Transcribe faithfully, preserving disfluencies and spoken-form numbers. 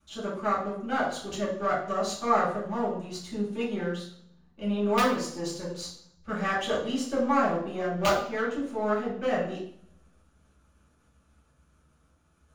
to the crop of nuts which had brought thus far from home these two figures, an enormous distance, perhaps at least a mile beyond what heretofore had been the